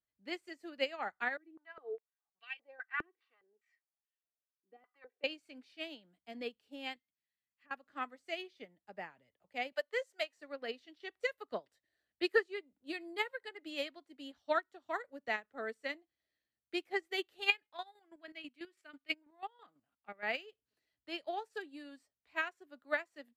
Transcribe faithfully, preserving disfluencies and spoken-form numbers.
This is who they are. I already know by their actions that they're facing shame and they can't have a conversation about it, okay? But this makes a relationship difficult because you, you're never going to be able to be heart to heart with that person because they can't own when they do something wrong, all right? They also use passive-aggressive